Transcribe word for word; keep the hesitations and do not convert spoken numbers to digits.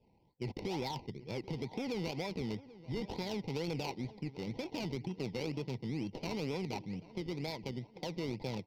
is curiosity, right? Because the cool thing about marketing is you're trying to learn about these people, and sometimes the people are very different from you. You're trying to learn about them and figure them out because it's culturally kind of